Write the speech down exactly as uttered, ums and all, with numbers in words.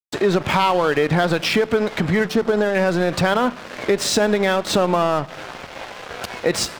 is a powered. It has a chip in, computer chip in there. And it has an antenna. It's sending out some. Uh, it's